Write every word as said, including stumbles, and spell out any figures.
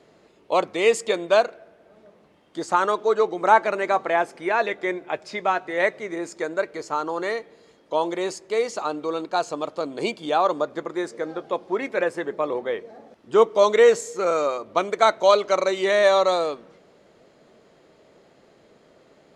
और देश के अंदर किसानों को जो गुमराह करने का प्रयास किया। लेकिन अच्छी बात यह है कि देश के अंदर किसानों ने कांग्रेस के इस आंदोलन का समर्थन नहीं किया और मध्य प्रदेश के अंदर तो पूरी तरह से विफल हो गए। जो कांग्रेस बंद का कॉल कर रही है और